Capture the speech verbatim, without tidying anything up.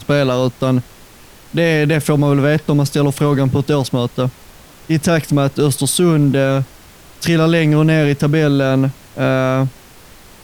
spelare, utan det, det får man väl veta om man ställer frågan på ett årsmöte. I takt med att Östersund eh, trillar längre ner i tabellen, eh,